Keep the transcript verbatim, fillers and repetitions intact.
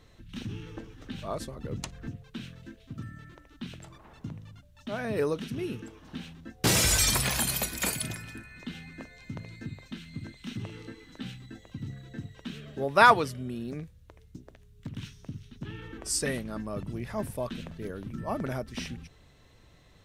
Oh, that's not good. Hey, look, it's me. Well, that was mean. Saying I'm ugly. How fucking dare you? I'm gonna have to shoot you.